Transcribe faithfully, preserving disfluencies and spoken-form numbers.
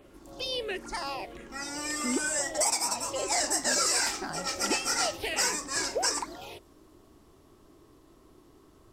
Beam attack! Beam attack!